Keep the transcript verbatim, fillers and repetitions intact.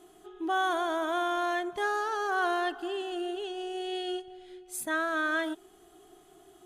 बांधा की साई।